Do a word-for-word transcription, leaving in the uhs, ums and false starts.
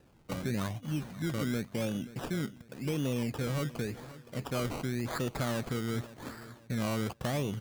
you know, you, you can make them, they made into a hug face. It's obviously so talented with, you know, all this problem.